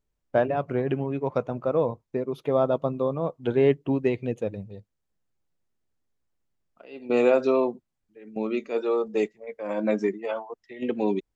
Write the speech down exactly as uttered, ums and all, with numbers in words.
पहले आप red movie को खत्म करो, फिर उसके बाद अपन दोनों रेड टू देखने चलेंगे। भाई मेरा जो मूवी का जो देखने का नजरिया है वो थ्रिल्ड मूवी।